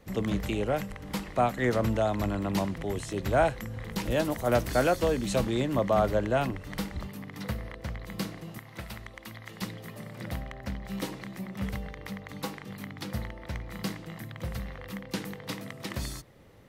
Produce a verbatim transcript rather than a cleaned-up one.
tumitira. Pakiramdaman na naman po sila. Ayan o, kalat-kalat o, ibig sabihin mabagal lang.